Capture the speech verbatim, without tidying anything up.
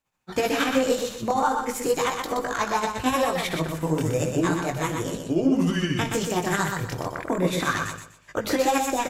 Den hade morgens den Abdruck einer Perlenstrumpfhose auf der Wange. Hat sich da drauf gedruckt, ohne Scheiß. Und zuerst der